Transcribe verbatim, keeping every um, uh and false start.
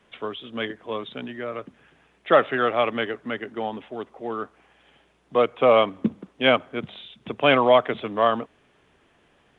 versus make it close. And you got to try to figure out how to make it make it go in the fourth quarter. But um, yeah, it's to play in a raucous environment.